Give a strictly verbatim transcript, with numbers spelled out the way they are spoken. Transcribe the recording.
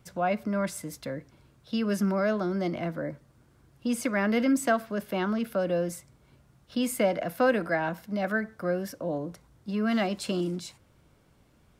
his wife nor sister. He was more alone than ever. He surrounded himself with family photos. He said, "A photograph never grows old. You and I change."